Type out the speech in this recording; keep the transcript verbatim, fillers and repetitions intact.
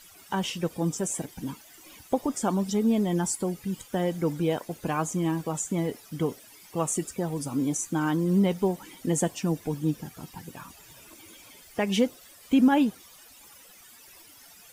až do konce srpna. Pokud samozřejmě nenastoupí v té době o prázdninách vlastně do klasického zaměstnání nebo nezačnou podnikat a tak dále. Takže ty mají